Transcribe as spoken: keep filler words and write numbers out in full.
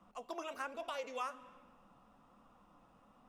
เอาก็มึงรำคาญมึงก็ไปดิวะ